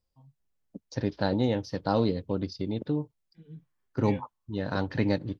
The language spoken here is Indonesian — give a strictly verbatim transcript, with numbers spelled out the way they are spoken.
ceritanya yang saya tahu ya, kalau di sini tuh gerobaknya angkringan itu